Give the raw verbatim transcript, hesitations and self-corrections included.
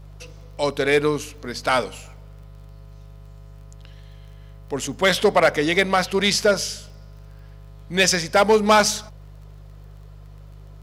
hoteleros prestados. Por supuesto, para que lleguen más turistas, necesitamos más